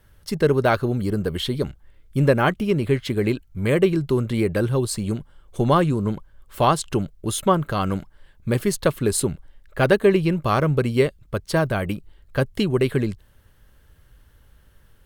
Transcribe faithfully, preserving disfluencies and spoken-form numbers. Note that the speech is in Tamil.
ச்சி தருவதாகவும் இருந்த விஷயம், இந்த நாட்டிய நிகழ்ச்சிகளில் மேடையில் தோன்றிய டல்ஹௌசியும், ஹுமாயூனும், ஃபாஸ்டும், உஸ்மான் கானும், மெஃபிஸ்டஃப்லெஸும் கதகளியின் பாரம்பரிய பச்சாதாடி, கத்தி உடைகளில்